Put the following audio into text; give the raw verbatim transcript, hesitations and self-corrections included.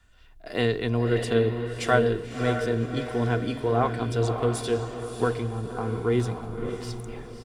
in, in order to try to make them equal and have equal outcomes, as opposed to working on, on raising all roads.